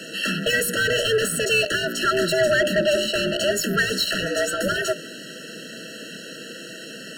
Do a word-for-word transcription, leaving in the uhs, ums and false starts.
It is funny, in the city of Challenger, where tradition is rich, and there's a lot of